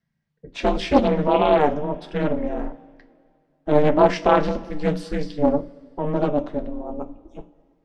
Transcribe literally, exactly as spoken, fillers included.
Çalışıyorum, bir bana verdim, oturuyorum ya. Öyle boş dağcılık videosu izliyorum. Onlara bakıyordum valla.